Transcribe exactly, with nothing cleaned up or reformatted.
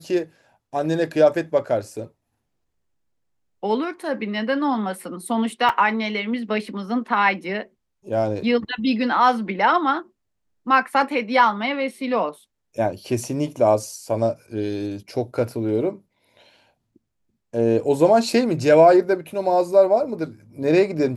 Ki annene kıyafet bakarsın. Olur tabii, neden olmasın? Sonuçta annelerimiz başımızın tacı. Yani Yılda bir gün az bile ama maksat hediye almaya vesile olsun. yani kesinlikle az sana e, çok katılıyorum. E, o zaman şey mi? Cevahir'de bütün o mağazalar var mıdır? Nereye gidelim?